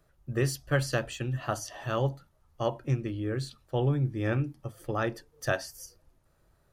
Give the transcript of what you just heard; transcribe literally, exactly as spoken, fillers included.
This perception has held up in the years following the end of flight tests.